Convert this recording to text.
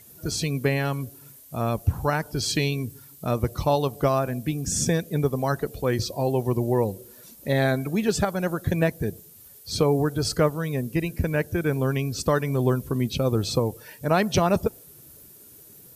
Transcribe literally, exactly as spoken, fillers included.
practicing B A M, uh, practicing uh, the call of God, and being sent into the marketplace all over the world. And we just haven't ever connected. So we're discovering and getting connected and learning, starting to learn from each other. So, and I'm Jonathan.